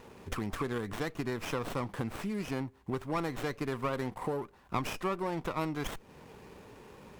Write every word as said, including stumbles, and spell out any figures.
between Twitter executives show some confusion, with one executive writing, quote, "I'm struggling to understand